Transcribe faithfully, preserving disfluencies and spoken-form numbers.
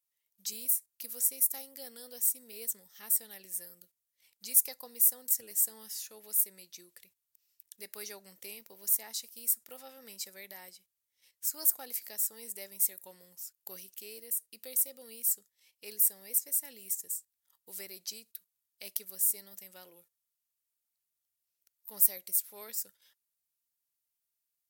Diz que você está enganando a si mesmo, racionalizando. Diz que a comissão de seleção achou você medíocre. Depois de algum tempo, você acha que isso provavelmente é verdade. Suas qualificações devem ser comuns, corriqueiras, e percebam isso, eles são especialistas. O veredito é que você não tem valor. Com certo esforço,